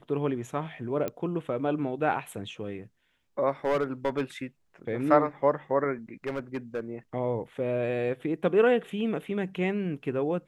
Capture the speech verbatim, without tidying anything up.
الدكتور هو اللي بيصحح الورق كله، فما الموضوع احسن شويه. اه، حوار البابل شيت ده فعلا فاهمني. حوار حوار ج- جامد جدا يعني. اه، ففي طب ايه رايك في في مكان كدهوت